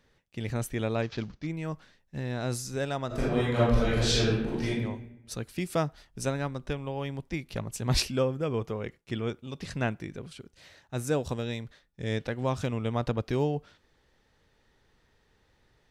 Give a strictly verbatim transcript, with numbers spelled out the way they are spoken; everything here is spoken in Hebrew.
כי נכנסתי ללייב של בוטיניו, אז זה למה אתם רואים גם את הרגע של בוטיניו משחק פיפה, וזה גם אתם לא רואים אותי, כי המצלמה שלי לא עובדה באותו רגע, כאילו לא תכננתי את זה פשוט. אז זהו חברים, תעקבו אחרינו למטה בתיאור,